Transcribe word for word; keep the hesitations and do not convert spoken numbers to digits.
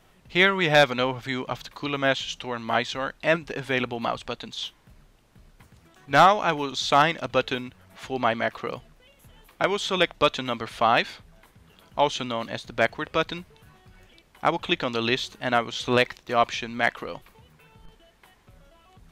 Here we have an overview of the Cooler Mesh Store in Mysore and the available mouse buttons. Now I will assign a button for my macro. I will select button number five, also known as the backward button. I will click on the list and I will select the option macro.